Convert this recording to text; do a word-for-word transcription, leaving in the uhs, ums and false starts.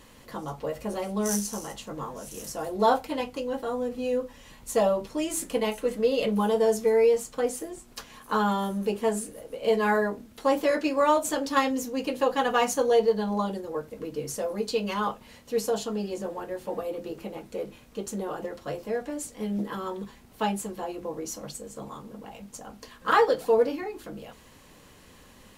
come up with, because I learned so much from all of you. So I love connecting with all of you. So please connect with me in one of those various places. Um, because in our play therapy world, sometimes we can feel kind of isolated and alone in the work that we do. So reaching out through social media is a wonderful way to be connected, get to know other play therapists, and um, find some valuable resources along the way. So I look forward to hearing from you.